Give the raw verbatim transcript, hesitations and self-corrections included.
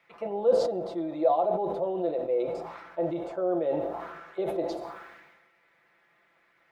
It can listen to the audible tone that it makes and determine if it's